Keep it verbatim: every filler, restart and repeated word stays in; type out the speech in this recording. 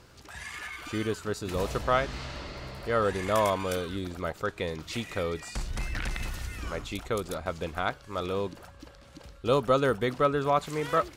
Judas versus Ultra Pride. You already know I'm gonna use my freaking cheat codes. My cheat codes have been hacked. My little little brother or big brother's watching me, bro.